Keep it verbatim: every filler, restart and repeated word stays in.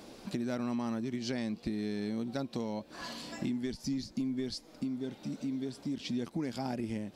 che di dare una mano ai dirigenti, ogni tanto investir, invest, inverti, investirci di alcune cariche